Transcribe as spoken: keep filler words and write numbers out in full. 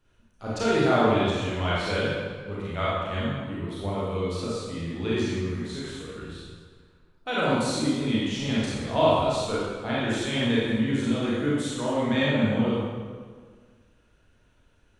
"I'll tell you how it is, Jim," I said, looking up at him. He was one of those husky, lazy-looking six-footers. "I don't see any chance in the office, but I understand they can use another good, strong man in one of them."